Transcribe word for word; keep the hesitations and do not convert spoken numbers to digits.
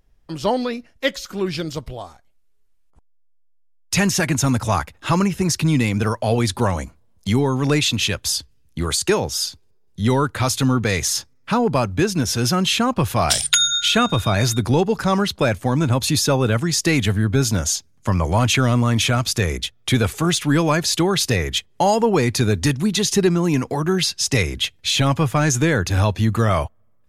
Only. Exclusions apply. Ten seconds on the clock. How many things can you name that are always growing? Your relationships, your skills, your customer base. How about businesses on Shopify? Shopify is the global commerce platform that helps you sell at every stage of your business. From the launch your online shop stage, to the first real-life store stage, all the way to the did we just hit a million orders stage. Shopify's there to help you grow.